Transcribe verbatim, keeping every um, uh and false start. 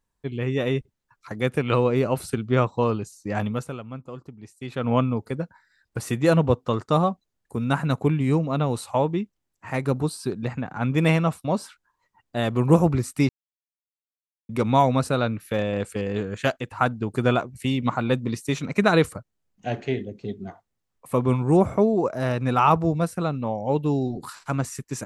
اللي هي ايه، حاجات اللي هو ايه افصل بيها خالص. يعني مثلا لما انت قلت بلاي ستيشن واحد وكده، بس دي انا بطلتها. كنا احنا كل يوم انا واصحابي، حاجه بص اللي احنا عندنا هنا في مصر، آه بنروحوا بلاي ستيشن، يتجمعوا مثلا في في شقه حد وكده، لا في محلات بلاي ستيشن اكيد عارفها. اكيد اكيد نعم. فبنروحوا آه نلعبوا مثلا، نقعدوا خمس ست